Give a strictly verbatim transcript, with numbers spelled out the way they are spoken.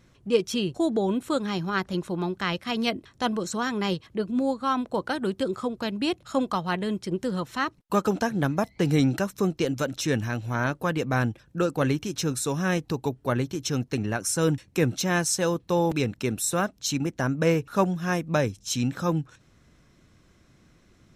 Địa chỉ khu bốn phường Hải Hòa, thành phố Móng Cái khai nhận toàn bộ số hàng này được mua gom của các đối tượng không quen biết, không có hóa đơn chứng từ hợp pháp. Qua công tác nắm bắt tình hình các phương tiện vận chuyển hàng hóa qua địa bàn, đội quản lý thị trường số hai thuộc Cục Quản lý Thị trường tỉnh Lạng Sơn kiểm tra xe ô tô biển kiểm soát chín tám B không hai bảy chín không